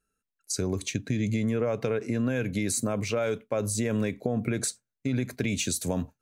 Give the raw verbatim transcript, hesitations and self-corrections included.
Целых четыре генератора энергии снабжают подземный комплекс электричеством,